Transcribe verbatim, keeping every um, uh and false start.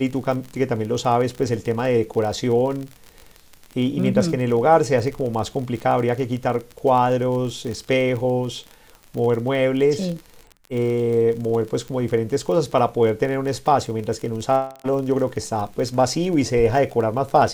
y tú que también lo sabes, pues el tema de decoración, y, y mientras uh-huh. que en el hogar se hace como más complicado, habría que quitar cuadros, espejos, mover muebles, sí. eh, mover pues como diferentes cosas para poder tener un espacio, mientras que en un salón yo creo que está pues vacío y se deja decorar más fácil.